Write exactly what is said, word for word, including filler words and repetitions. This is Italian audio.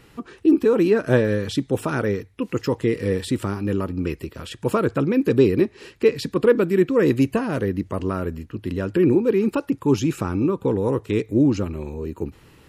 In teoria eh, si può fare tutto ciò che eh, si fa nell'aritmetica, si può fare talmente bene che si potrebbe addirittura evitare di parlare di tutti gli altri numeri, infatti così fanno coloro che usano i computer.